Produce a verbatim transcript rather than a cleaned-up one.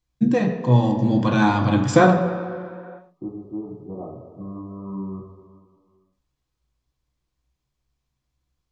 Como, como para, para empezar. Sí, sí, sí, mira. mm,